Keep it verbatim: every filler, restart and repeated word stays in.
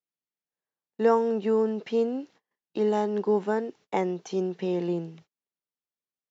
Leong Yoon Pin Elangovan and Tin Pei Ling